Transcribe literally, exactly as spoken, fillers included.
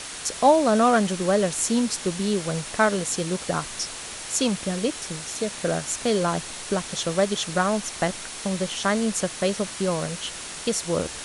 all an orange dweller seemed to be when carelessly looked at, simply a little circular scale-like blackish or reddish-brown speck on the shining surface of the orange, his work.